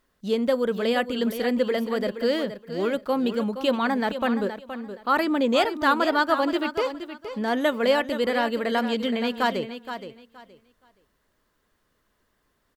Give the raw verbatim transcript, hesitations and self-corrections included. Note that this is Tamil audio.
எந்த ஒரு விளையாட்டிலும் சிறந்து விளங்குவதற்கு ஒழுக்கம் மிக முக்கியமான நற்பண்பு. அரை மணி நேரம் தாமதமாக வந்துவிட்டு நல்ல விளையாட்டு வீரராகி விடலாம் என்று நினைக்காதே.